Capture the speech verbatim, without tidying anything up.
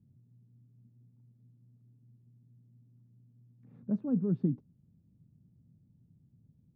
That's why verse eighteen